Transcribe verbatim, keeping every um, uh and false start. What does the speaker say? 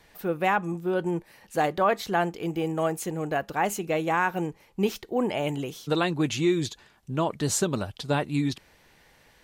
Für werben würden, sei Deutschland in den neunzehnhundertdreißiger Jahren nicht unähnlich. The language used not dissimilar to that used